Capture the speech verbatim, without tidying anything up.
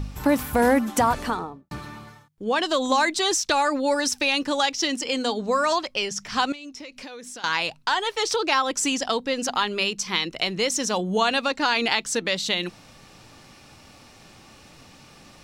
preferred dot com. One of the largest Star Wars fan collections in the world is coming to Kosai. Unofficial Galaxies opens on May tenth, and this is a one-of-a-kind exhibition.